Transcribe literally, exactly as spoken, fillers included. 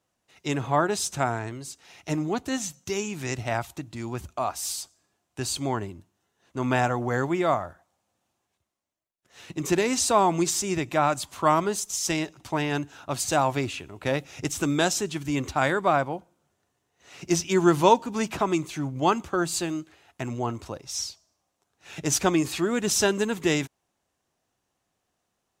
in hardest times. And what does David have to do with us this morning, no matter where we are? In today's psalm, we see that God's promised plan of salvation, okay? It's the message of the entire Bible, is irrevocably coming through one person and one place. It's coming through a descendant of David,